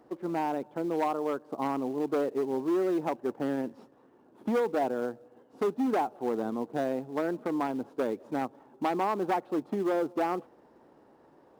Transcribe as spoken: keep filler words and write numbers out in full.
dramatic. Turn the waterworks on a little bit. It will really help your parents feel better. So do that for them, okay? Learn from my mistakes. Now, my mom is actually two rows down.